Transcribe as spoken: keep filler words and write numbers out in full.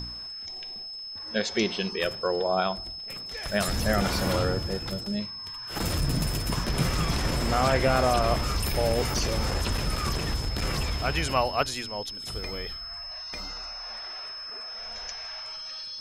Their speed shouldn't be up for a while. They're on, they're on a similar rotation with me. Now I got a ult, so I just use my I just use my ultimate to clear away.